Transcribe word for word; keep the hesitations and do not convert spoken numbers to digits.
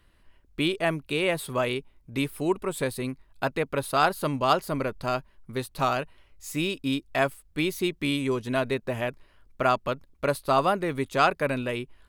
ਪੀਐੱਮਕੇਐੱਸਵਾਈ ਦੀ food processing ਅਤੇ ਪ੍ਰਸਾਰ ਸੰਭਾਲ ਸਮਰੱਥਾ ਵਿਸਥਾਰ ਸੀਈਐੱਫਪੀਸੀਪੀ ਯੋਜਨਾ ਦੇ ਤਹਿਤ ਪ੍ਰਾਪਤ ਪ੍ਰਸਤਾਵਾਂ ਤੇ ਵਿਚਾਰ ਕਰਨ ਲਈ